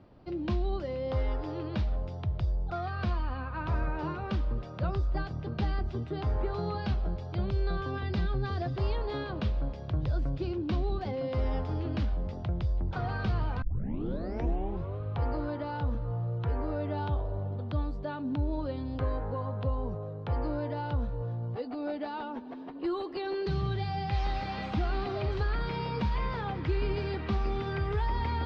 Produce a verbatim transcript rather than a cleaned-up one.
moving. Oh, don't stop the past will trip you up. You know right now how to be now. Just keep moving. Oh, figure it out, figure it out, but don't stop moving. Go, go, go. Figure it out, figure it out. You can do